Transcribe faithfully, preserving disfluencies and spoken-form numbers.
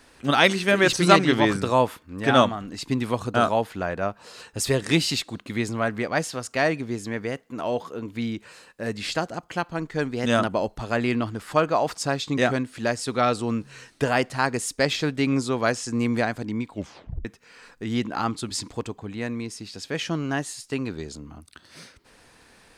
Und eigentlich wären wir jetzt zusammen gewesen. Ich bin ja die Woche drauf. Ja, genau. Mann, ich bin die Woche ja. drauf, leider. Das wäre richtig gut gewesen, weil wir, weißt du, was geil gewesen wäre? Wir hätten auch irgendwie äh, die Stadt abklappern können, wir hätten ja. aber auch parallel noch eine Folge aufzeichnen ja. können, vielleicht sogar so ein Drei-Tage-Special-Ding, so, weißt du, nehmen wir einfach die Mikrofone mit, jeden Abend so ein bisschen protokollieren mäßig. Das wäre schon ein nices Ding gewesen, Mann.